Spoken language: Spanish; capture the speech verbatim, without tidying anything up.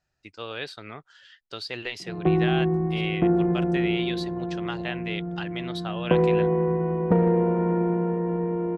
y todo eso, ¿no? Entonces la inseguridad eh, por parte de ellos es mucho más grande, al menos ahora que la...